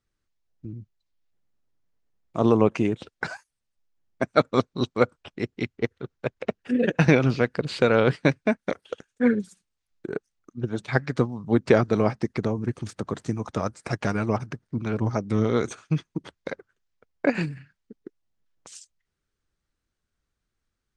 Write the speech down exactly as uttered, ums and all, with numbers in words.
مم. الله الوكيل. الله الوكيل. انا فاكر الشراوي. بتضحكي؟ طب وانت قاعده لوحدك كده عمرك ما افتكرتين وقت قعدت تضحكي عليها لوحدك من غير ما حد؟